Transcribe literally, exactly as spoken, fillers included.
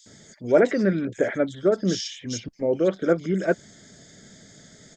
ولكن ال إحنا دلوقتي مش مش موضوع اختلاف جيل قد